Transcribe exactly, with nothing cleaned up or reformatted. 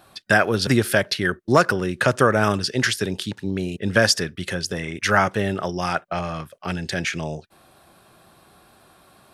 That was the effect here. Luckily, Cutthroat Island is interested in keeping me invested because they drop in a lot of unintentional